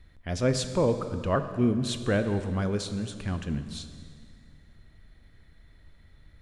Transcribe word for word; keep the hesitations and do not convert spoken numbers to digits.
As I spoke, a dark gloom spread over my listener's countenance.